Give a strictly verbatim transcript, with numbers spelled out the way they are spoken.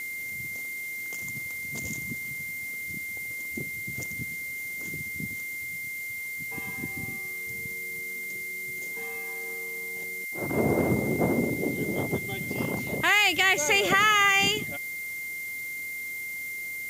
Hi guys, say hi!